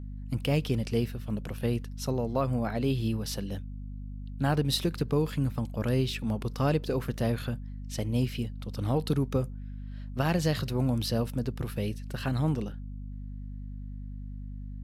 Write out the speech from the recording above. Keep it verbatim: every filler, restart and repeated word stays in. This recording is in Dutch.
een kijkje in het leven van de profeet sallallahu alayhi wasallam. Na de mislukte pogingen van Quraysh om Abu Talib te overtuigen zijn neefje tot een halt te roepen, waren zij gedwongen om zelf met de profeet te gaan handelen.